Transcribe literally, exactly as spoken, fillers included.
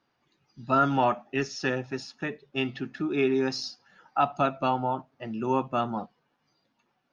Vermont itself is split into two areas: Upper Vermont and Lower Vermont.